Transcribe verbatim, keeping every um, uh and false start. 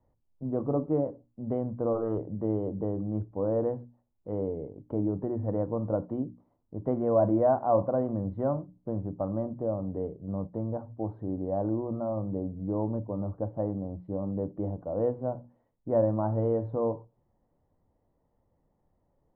Yo creo que dentro de, de- de mis poderes eh, que yo utilizaría contra ti, eh, te llevaría a otra dimensión, principalmente donde no tengas posibilidad alguna, donde yo me conozca esa dimensión de pies a cabeza. Y además de eso,